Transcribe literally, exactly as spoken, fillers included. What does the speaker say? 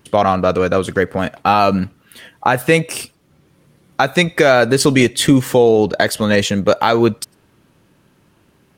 Spot on, by the way. That was a great point. Um, I think, I think uh, this will be a twofold explanation, but I would